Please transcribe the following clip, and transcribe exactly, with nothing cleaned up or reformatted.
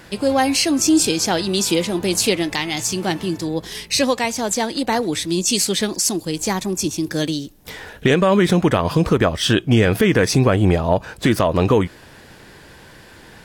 玫瑰湾圣心学校一名学生被确诊感染新冠病毒，事后该校将一百五十名寄宿生送回家中进行隔离。联邦卫生部长亨特表示，免费的新冠疫苗最早能够